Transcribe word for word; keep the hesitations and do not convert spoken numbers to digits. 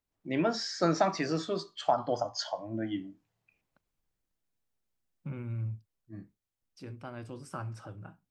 你们身上其实是穿多少层的衣服？嗯，嗯，简单来说是三层的。